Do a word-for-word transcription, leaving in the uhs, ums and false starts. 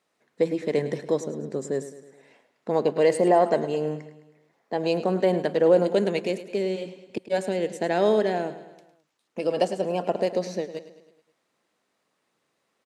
ves diferentes cosas, entonces como que por ese lado también, también contenta. Pero bueno, cuéntame, ¿qué, qué, qué vas a realizar ahora? Me comentaste también aparte de todos esos eventos.